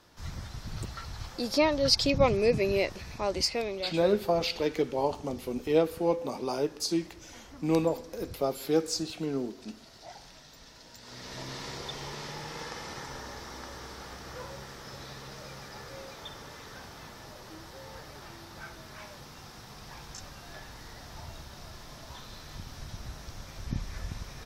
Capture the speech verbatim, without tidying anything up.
You can't just keep on moving it while he's coming down. Schnellfahrstrecke braucht man von Erfurt nach Leipzig nur noch etwa vierzig Minuten.